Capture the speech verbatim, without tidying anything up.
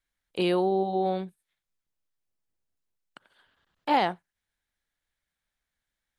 Eu. É.